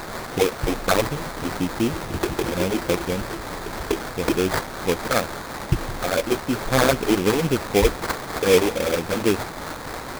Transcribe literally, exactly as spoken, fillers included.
eight thousand E T C is only taken in this response. Uh, if you have a range report, say uh, when this